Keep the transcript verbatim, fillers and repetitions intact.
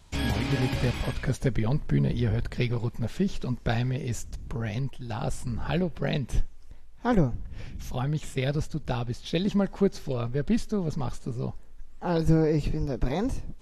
Neugierig, der Podcast der Beyond Bühne. Ihr hört Gregor Ruttner-Ficht und bei mir ist Brent Larsen. Hallo Brent. Hallo. Ich freue mich sehr, dass du da bist. Stell dich mal kurz vor. Wer bist du? Was machst du so? Also ich bin der Brent,